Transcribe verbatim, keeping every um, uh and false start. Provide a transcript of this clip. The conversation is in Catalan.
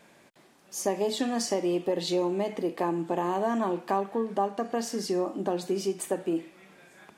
Segueix una sèrie hipergeomètrica emprada en el càlcul d'alta precisió dels dígits de pi.